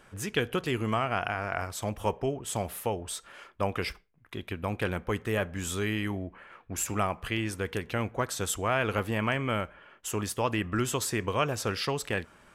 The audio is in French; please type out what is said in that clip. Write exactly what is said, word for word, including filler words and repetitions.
dit que toutes les rumeurs à, à, à son propos sont fausses. Donc, je, que, donc elle n'a pas été abusée ou, ou sous l'emprise de quelqu'un ou quoi que ce soit. Elle revient même euh, sur l'histoire des bleus sur ses bras. La seule chose qu'elle